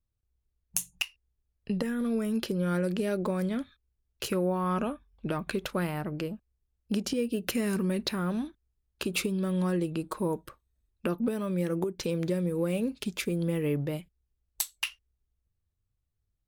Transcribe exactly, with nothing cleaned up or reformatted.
Dano weng kinyologi agonya kiworo dok kitwerogi gitye ki kero me tam ki cwiny ma ngoli gikop dok bene omyero gutim jami weng ki cwiny me ribe.